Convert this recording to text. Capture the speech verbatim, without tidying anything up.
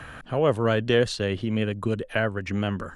However, I dare say he made a good average member.